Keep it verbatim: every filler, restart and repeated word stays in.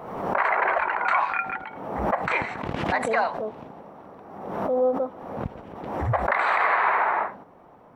Let's go. Go, go, go.